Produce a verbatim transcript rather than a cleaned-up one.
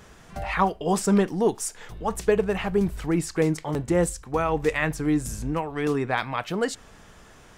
How awesome it looks! What's better than having three screens on a desk? Well, the answer is not really that much, unless